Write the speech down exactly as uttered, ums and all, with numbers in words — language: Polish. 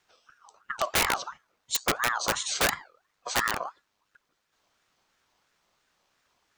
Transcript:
Pokazał swoje zastrzeżenia.